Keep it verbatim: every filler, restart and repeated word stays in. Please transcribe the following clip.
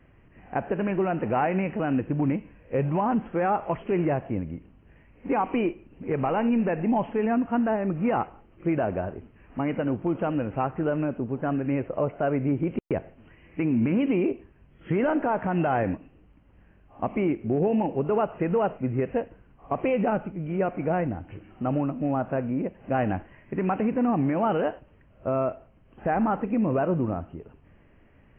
ඇත්තටම මේගොල්ලන්ට ගායනය කරන්න තිබුණේ ඇඩ්වාන්ස් ෆෙයා ඔස්ට්‍රේලියා කියන ගී. ඉතින් අපි ඒ බලන් ඉඳද්දිම ඔස්ට්‍රේලියානු කණ්ඩායම ගියා ක්‍රීඩාගාරේ. මම හිතන්නේ උපුල් චන්දන සාක්ෂි දරන උපුල් චන්දනේ අවස්ථාවේදී හිටියා. ඉතින් මෙහිදී ශ්‍රී ලංකා කණ්ඩායම අපි බොහොම උදවත් තෙදවත් විදිහට අපේ ජාතික ගීය අපි ගායනා කළා. නමෝ නමෝ මාතා ගීය ගායනා. ඉතින් මට හිතෙනවා මෙවර සෑම අතකින්ම වැරදුනා කියලා.